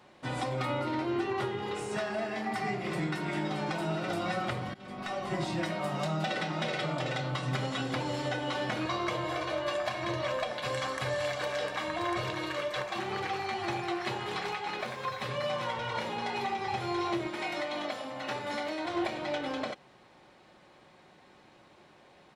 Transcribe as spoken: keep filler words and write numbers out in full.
Sen benim yanımda ateşe